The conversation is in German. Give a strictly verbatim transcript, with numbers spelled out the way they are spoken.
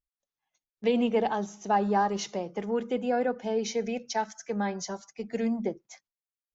Weniger als zwei Jahre später wurde die Europäische Wirtschaftsgemeinschaft gegründet.